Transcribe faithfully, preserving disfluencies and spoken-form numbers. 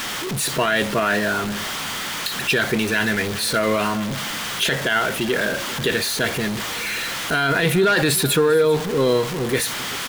inspired by um, Japanese anime. So um, check that out if you get a, get a second. Um, and if you like this tutorial or, or guess